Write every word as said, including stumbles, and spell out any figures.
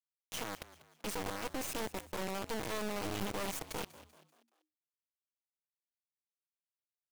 is a wide receiver for Northern Illinois University.